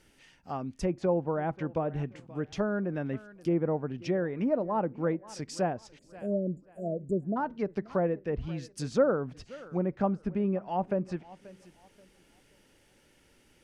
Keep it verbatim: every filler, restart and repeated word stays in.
um, takes over after Bud had returned, and then they gave it over to Jerry. And he had a lot of great success and uh, does not get the credit that he's deserved when it comes to being an offensive